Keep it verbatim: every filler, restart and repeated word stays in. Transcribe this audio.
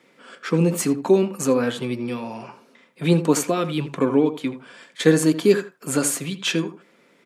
що вони цілком залежні від нього. Він послав їм пророків, через яких засвідчив,